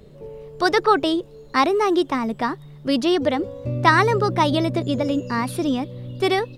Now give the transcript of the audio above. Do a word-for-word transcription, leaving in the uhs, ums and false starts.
புதுக்கோட்டை அறந்தாங்கி தாலுகா விஜயபுரம் தாளம்பூ கையெழுத்து இதழின் ஆசிரியர் திரு